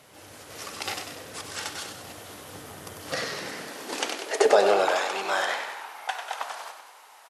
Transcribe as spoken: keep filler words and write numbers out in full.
Este paño lo harás de mi madre.